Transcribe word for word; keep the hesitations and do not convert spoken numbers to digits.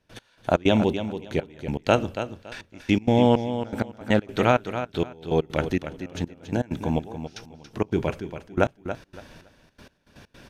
habían votado, que habían votado. Hicimos una campaña electoral, todo el partido, partido como, como su propio partido particular,